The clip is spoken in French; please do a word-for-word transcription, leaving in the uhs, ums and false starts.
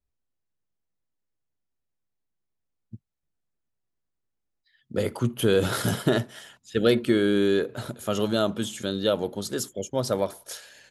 Bah écoute, euh, c'est vrai que, enfin je reviens un peu sur ce que tu viens de dire avant qu'on se laisse, franchement, savoir.